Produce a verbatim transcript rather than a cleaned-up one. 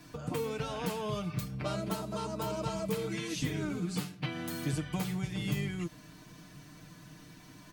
Put on my, my, my, my, my boogie shoes, just a boogie with you.